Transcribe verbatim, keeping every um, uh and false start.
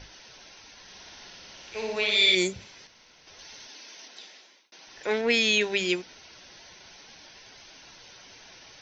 Oui. Oui, oui.